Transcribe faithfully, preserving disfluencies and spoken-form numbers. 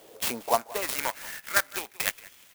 cinquantesimo raddoppia